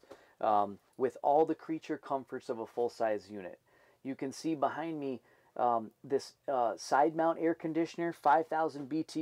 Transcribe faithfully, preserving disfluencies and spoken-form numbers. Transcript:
um, with all the creature comforts of a full-size unit. You can see behind me um, this uh, side mount air conditioner, five thousand B T